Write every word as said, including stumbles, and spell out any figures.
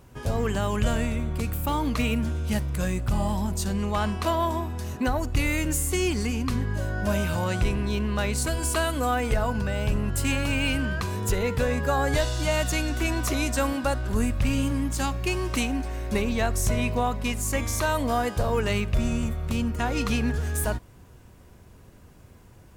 倒流淚極方便，一句歌循環播，藕斷絲連，為何仍然迷信相愛有明天？這句歌一夜靜聽，始終不會變作經典。你若試過結識相愛到離別，便體驗實